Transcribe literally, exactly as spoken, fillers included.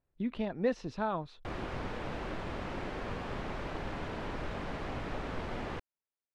You can't miss his house.